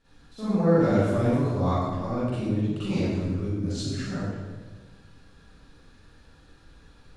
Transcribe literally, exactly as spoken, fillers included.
Somewhere about five o'clock, Pod came into camp and witnessed the trip.